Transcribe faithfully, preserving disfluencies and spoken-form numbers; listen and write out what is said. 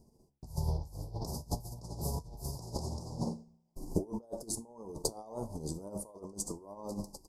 We're back this morning with Tyler and his grandfather, Mister Ron.